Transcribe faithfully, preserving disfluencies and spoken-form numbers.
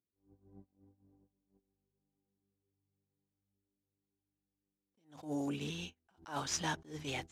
Den rolige og afslappede vejrtrækning